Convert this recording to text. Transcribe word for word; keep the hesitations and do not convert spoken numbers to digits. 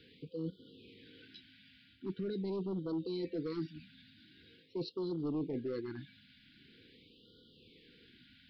तो ये थोड़े बेनिफिट बनते हैं, तो गाइस इसको जरूर कर दिया करें।